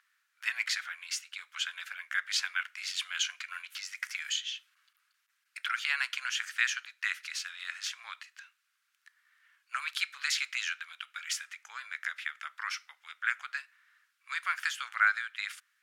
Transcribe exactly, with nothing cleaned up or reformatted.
δεν εξαφανίστηκε όπως ανέφεραν κάποιες αναρτήσεις μέσων κοινωνικής δικτύωσης. Η τροχή ανακοίνωσε χθες ότι τέθηκε σε διαθεσιμότητα. Νομικοί που δεν σχετίζονται με το περιστατικό ή με κάποια από τα πρόσωπα που εμπλέκονται μου είπαν χθες το βράδυ ότι